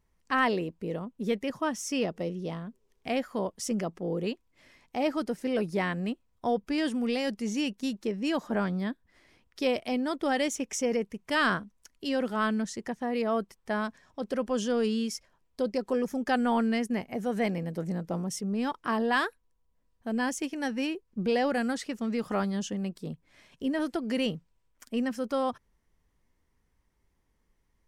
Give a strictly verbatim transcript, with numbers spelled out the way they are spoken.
άλλη ήπειρο, γιατί έχω Ασία, παιδιά, έχω Σιγκαπούρη, έχω το φίλο Γιάννη, ο οποίος μου λέει ότι ζει εκεί και δύο χρόνια και ενώ του αρέσει εξαιρετικά η οργάνωση, η καθαριότητα, ο τρόπος ζωής, το ότι ακολουθούν κανόνες, ναι, εδώ δεν είναι το δυνατό μας σημείο, αλλά Θανάση έχει να δει μπλε ουρανό σχεδόν δύο χρόνια όσο είναι εκεί. Είναι αυτό το γκρι, είναι αυτό το...